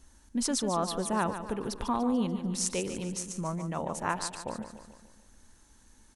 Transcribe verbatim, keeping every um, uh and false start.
Missus Wallace was out, but it was Pauline whom stately Missus Morgan Knowles asked for.